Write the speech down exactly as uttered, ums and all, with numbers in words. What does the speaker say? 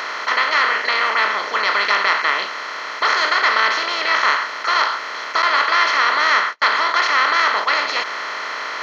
พนักงานในโรงแรมของคุณเนี่ยบริการแบบไหนเมื่อคืนตั้งแต่มาที่นี่เนี่ยค่ะก็ต้อนรับล่าช้ามากจัดห้องก็ช้ามากบอกว่ายังเคลียร์